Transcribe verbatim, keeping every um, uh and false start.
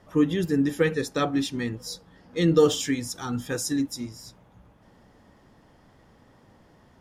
produced in different establishments, industries, and facilities.